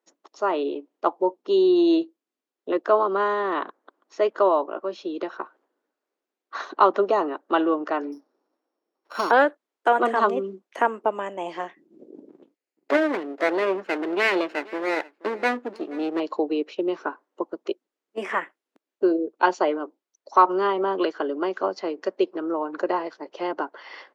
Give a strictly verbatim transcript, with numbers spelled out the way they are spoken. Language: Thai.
ใส่ต๊อกโบกกี แล้วก็มาม่า ไส้กรอก แล้วก็ชีสอะค่ะ เอาทุกอย่างอะมารวมกัน ค่ะ แล้วตอนมันททำนี่ำ ทำประมาณไหนคะ? ก็เหมือนตอนแรกอะค่ะ มันง่ายเลยค่ะ เพราะว่า เออ บ้านคุณหญิงมีไมโครเวฟใช่ไหมคะ ปกติ? มีค่ะ คืออาศัยแบบความง่ายมากเลยค่ะ หรือไม่ก็ใช้กระติกน้ำร้อนก็ได้ค่ะ แค่แบบ